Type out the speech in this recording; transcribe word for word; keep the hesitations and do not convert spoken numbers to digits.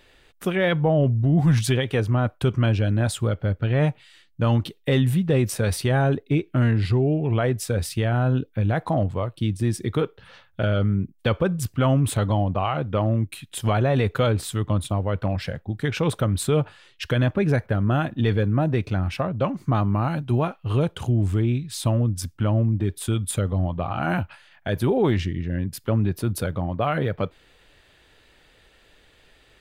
très bon bout, je dirais quasiment toute ma jeunesse ou à peu près. Donc, elle vit d'aide sociale et un jour, l'aide sociale la convoque et ils disent « Écoute, euh, tu n'as pas de diplôme secondaire, donc tu vas aller à l'école si tu veux continuer à avoir ton chèque. » ou quelque chose comme ça. Je ne connais pas exactement l'événement déclencheur. Donc, ma mère doit retrouver son diplôme d'études secondaires. Elle dit « Oh oui, j'ai, j'ai un diplôme d'études secondaires, il n'y a pas de... »